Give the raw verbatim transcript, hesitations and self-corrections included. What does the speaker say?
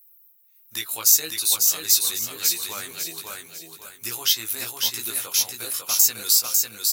Des croix celtes sont gravées sur les murs et les toits émeraudes. Des rochers verts plantés de fleurs champêtres parsèment le sol.